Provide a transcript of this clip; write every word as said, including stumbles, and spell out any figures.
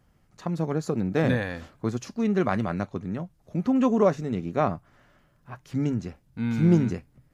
참석을 했었는데 네. 거기서 축구인들 많이 만났거든요. 공통적으로 하시는 얘기가 아 김민재, 음. 김민재.